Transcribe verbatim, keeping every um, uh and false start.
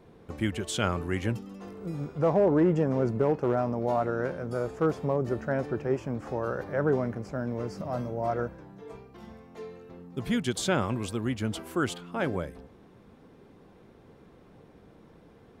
the Puget Sound region. The whole region was built around the water. The first modes of transportation for everyone concerned was on the water. The Puget Sound was the region's first highway.